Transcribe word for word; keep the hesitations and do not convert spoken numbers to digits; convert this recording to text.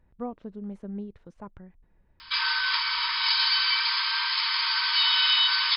brought little miss some meat for supper.